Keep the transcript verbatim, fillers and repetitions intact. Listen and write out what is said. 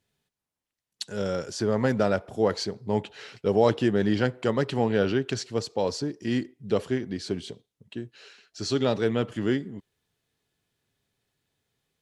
Euh, c'est vraiment être dans la proaction. Donc, de voir, OK, bien, les gens, comment ils vont réagir, qu'est-ce qui va se passer et d'offrir des solutions. Okay? C'est sûr que l'entraînement privé,